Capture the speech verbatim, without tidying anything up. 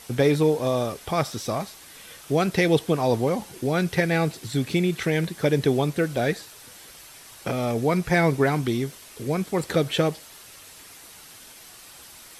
the basil uh, pasta sauce, one tablespoon olive oil, one ten ounce zucchini trimmed, cut into one third dice, uh, one pound ground beef, one fourth cup chopped